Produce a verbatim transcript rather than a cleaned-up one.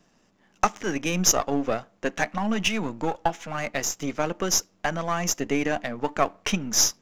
After the games are over, the technology will go offline as developers analyze the data and work out kinks.